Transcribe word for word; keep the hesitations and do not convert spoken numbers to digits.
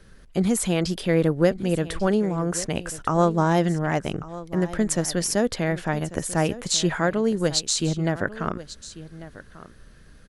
In his hand he carried a whip made of twenty long snakes, all alive and writhing, and the princess was so terrified at the sight that she heartily wished she had never come.